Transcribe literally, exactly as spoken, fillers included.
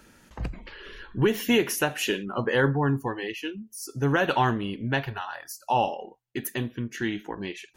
With the exception of airborne formations, the Red Army mechanized all its infantry formations.